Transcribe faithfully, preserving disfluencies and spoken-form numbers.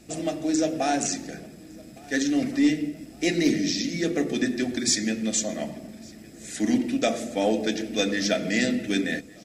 uma coisa básica, que é de não ter energia para poder ter o crescimento nacional, fruto da falta de planejamento energético.